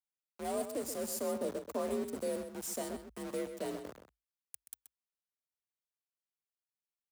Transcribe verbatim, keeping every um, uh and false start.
Relatives are sorted according to their descent and their tenure.